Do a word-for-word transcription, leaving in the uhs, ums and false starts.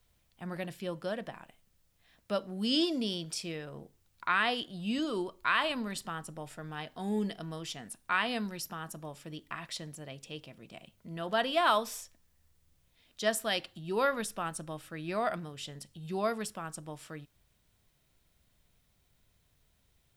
and we're going to feel good about it. But we need to, I, you, I am responsible for my own emotions. I am responsible for the actions that I take every day. Nobody else. Just like you're responsible for your emotions, you're responsible for